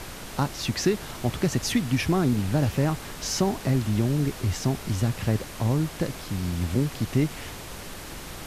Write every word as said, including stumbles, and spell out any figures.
à succès. En tout cas, cette suite du chemin, il va la faire sans Elle de Jong et sans Isaac Red Holt qui vont quitter